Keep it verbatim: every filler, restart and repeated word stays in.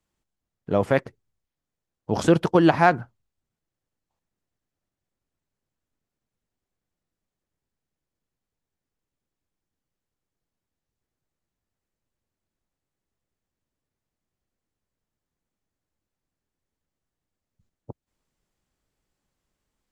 لو فاكر. وخسرت كل حاجة.